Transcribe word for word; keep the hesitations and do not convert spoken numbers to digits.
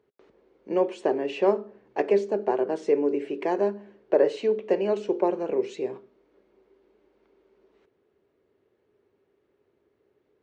No obstant això, aquesta part va ser modificada per així obtenir el suport de Rússia.